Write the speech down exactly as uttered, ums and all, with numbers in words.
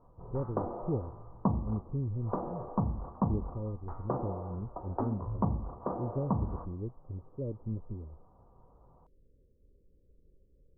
brother was killed, and the king himself, who had followed with another army and joined with him, was also defeated and fled from the field.